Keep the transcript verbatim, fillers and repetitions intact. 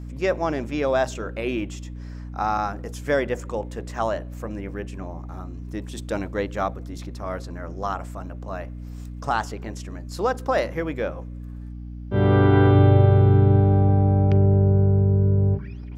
If you get one in V O S or aged, uh, it's very difficult to tell it from the original. Um, they've just done a great job with these guitars, and they're a lot of fun to play. Classic instrument. So let's play it. Here we go.